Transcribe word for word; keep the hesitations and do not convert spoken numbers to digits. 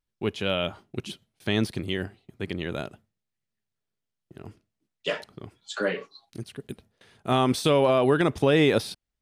which uh, which fans can hear. They can hear that. You know. Yeah, so, it's great. It's great. Um, so uh, we're gonna play a